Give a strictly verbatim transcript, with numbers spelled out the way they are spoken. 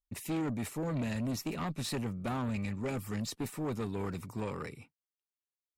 Fear before men is the opposite of bowing in reverence before the Lord of glory.